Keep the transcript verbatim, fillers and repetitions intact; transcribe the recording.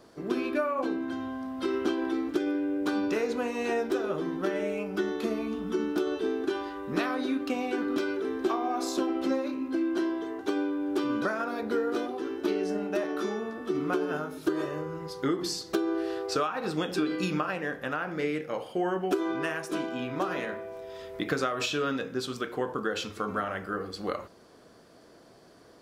We go days when the rain came. Now you can also play brown-eyed girl, isn't that cool, my friends? Oops. So I just went to an E minor and I made a horrible, nasty E minor because I was showing that this was the chord progression for a brown-eyed girl as well.